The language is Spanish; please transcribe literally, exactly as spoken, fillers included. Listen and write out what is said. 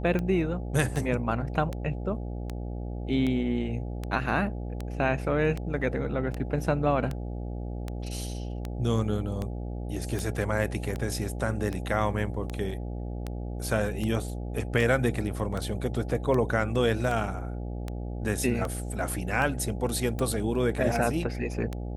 perdido, mi hermano está esto y, ajá, o sea, eso es lo que tengo, lo que estoy pensando ahora. No, no, no. Y es que ese tema de etiquetas sí es tan delicado, men, porque, o sea, ellos esperan de que la información que tú estés colocando es la, de, sí. la, la final, cien por ciento seguro de que Exacto, es así. Sí, sí.